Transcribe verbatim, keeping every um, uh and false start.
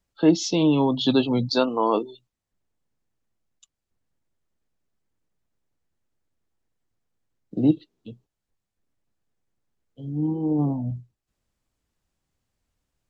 Fez sim, o de dois mil e dezenove. Lift? Hum,